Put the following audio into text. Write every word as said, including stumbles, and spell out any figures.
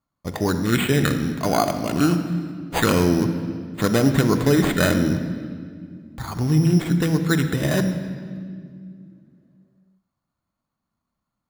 a coordination and a lot of money. So for them to replace them probably means that they were pretty bad.